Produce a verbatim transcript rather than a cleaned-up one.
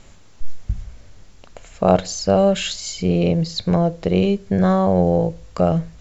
форсаж семь смотреть на окко